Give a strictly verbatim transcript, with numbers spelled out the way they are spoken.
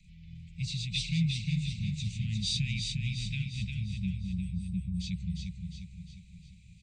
It is extremely difficult to find safe, well-adapted